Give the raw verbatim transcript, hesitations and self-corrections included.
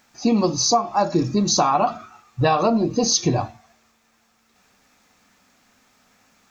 Timeḍsa akked timseɛṛeq daɣen d tasekla.